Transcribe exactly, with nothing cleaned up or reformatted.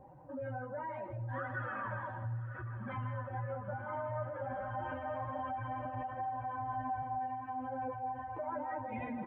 You're right. Uh-huh. Now they're both